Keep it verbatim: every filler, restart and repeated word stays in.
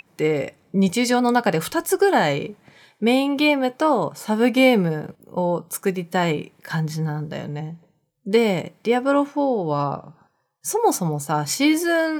って日常の中でふたつぐらいメインゲームとサブゲームを作りたい感じなんだよね。で、ディアブロフォーはそもそもさ、シーズ